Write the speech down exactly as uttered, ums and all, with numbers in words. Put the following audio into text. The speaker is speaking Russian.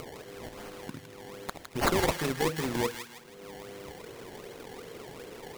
Еще раз передай привет.